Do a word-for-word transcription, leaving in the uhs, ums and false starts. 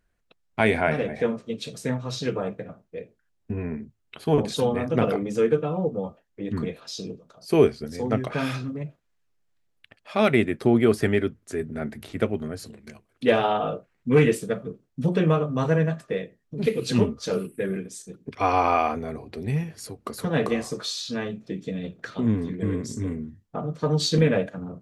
はいはまで基いはい。本的に直線を走るバイクなので、うん。そうもうですよね。湘南とかのなんか、海沿いとかをもうゆっうん。くり走るとか、そうですよね。なんか、そういう感じはのね。ハーレーで峠を攻めるぜなんて聞いたことないですもんね。いやー、無理ですね。多分本当に曲が、曲がれなくて、結構事故っうん。ちゃうレベルですね。ああ、なるほどね。そっかそかなり減っか。速しないといけないかうん、っていうレベルでうん、すね。うん。あの、楽しめないかな